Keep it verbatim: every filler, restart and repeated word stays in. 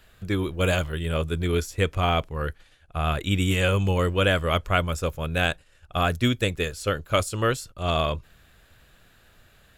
do whatever, you know, the newest hip hop or uh, E D M or whatever. I pride myself on that. Uh, I do think that certain customers, uh,